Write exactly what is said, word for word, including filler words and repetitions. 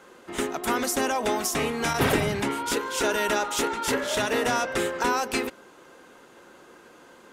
I promise that I won't say nothing. Shut, shut it up, shut, shut, shut it up. I'll give